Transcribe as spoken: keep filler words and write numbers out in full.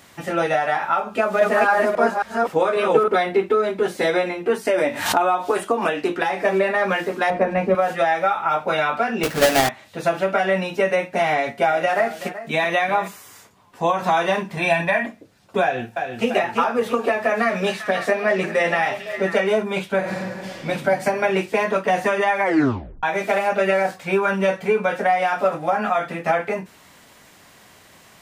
Cancel हो जा रहा है। अब क्या बच रहा है आपके पास four into twenty two into seven into seven. अब आपको इसको मल्टीप्लाई कर लेना है। मल्टीप्लाई करने के बाद जो आएगा आपको यहाँ पर लिख लेना है। तो सबसे पहले नीचे देखते हैं क्या हो जा रहा है, ये आ जाएगा four thousand three hundred twelve. ठीक है, अब इसको क्या करना है, मिक्स फ्रैक्शन में लिख देना है। तो चलिए मिक्स मिक्स फ्रैक्शन में लिखते हैं। तो कैसे हो जाएगा, आगे करेंगे तो हो जाएगा थ्री वन जा थ्री, बच रहा है यहाँ पर वन और थ्री थर्टीन